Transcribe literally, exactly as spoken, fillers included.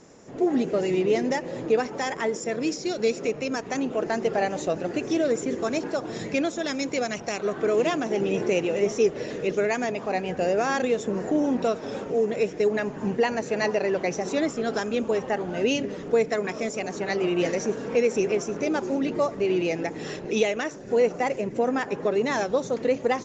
público de vivienda que va a estar al servicio de este tema tan importante para nosotros. ¿Qué quiero decir con esto? Que no solamente van a estar los programas del Ministerio, es decir, el programa de mejoramiento de barrios, un Juntos, un, este, una, un Plan Nacional de Relocalizaciones, sino también puede estar un MEVIR, puede estar una Agencia Nacional de Vivienda, es decir, es decir, el sistema público de vivienda. Y además puede estar en forma coordinada, dos o tres brazos